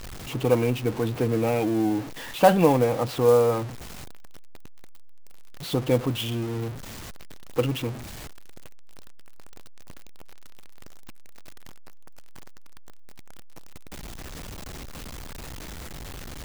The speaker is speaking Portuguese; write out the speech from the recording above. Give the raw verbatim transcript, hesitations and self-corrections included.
futuramente, depois de terminar o... Estágio não, né? A sua... O seu tempo de... Pode continuar.